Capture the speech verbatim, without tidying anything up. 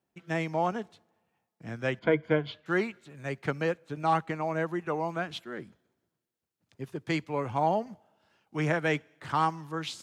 name on it, and they take that street and they commit to knocking on every door on that street. If the people are at home, we have a conversation